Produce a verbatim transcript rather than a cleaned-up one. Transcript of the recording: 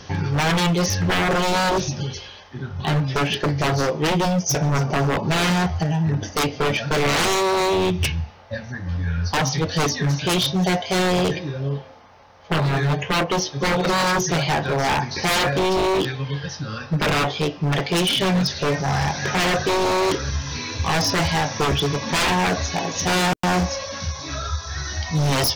learning disabilities. I'm first grade about reading, second month about math, and I'm say first grade age. Also because medications I take. For my mental disabilities, I have rap therapy, but I'll take medications for rap therapy. Also have Bridge of the Clouds, that's sad. Yes,